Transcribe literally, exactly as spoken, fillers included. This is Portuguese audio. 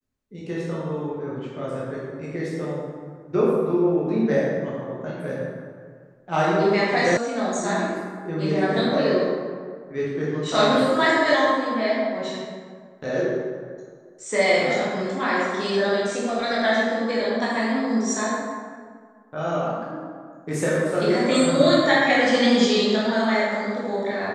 Em questão do eu vou te fazer a pergunta, em questão do do do inverno, pronto, vamos botar inverno. Aí No eu inverno faz ia sol, sim, não, sabe? isso, eu No ia te inverno é perguntar isso. tranquilo. Eu ia te perguntar Chove muito mais no verão do que no inverno, poxa. sério? Sério, Cara chove muito mais. Aqui, geralmente, cinco horas da tarde aqui no verão tá caindo o mundo, sabe? caraca, esse aí eu não sabia Fica, não, tem não. muita queda de energia, então não é uma época muito boa pra